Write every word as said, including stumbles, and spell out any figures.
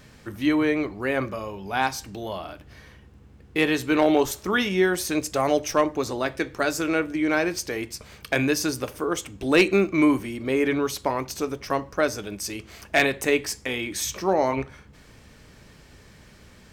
reviewing Rambo: Last Blood. It has been almost three years since Donald Trump was elected President of the United States, and this is the first blatant movie made in response to the Trump presidency, and it takes a strong